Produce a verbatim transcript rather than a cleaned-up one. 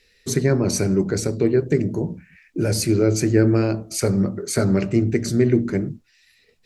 Se llama San Lucas Atoyatenco, la ciudad se llama San, Ma- San Martín Texmelucan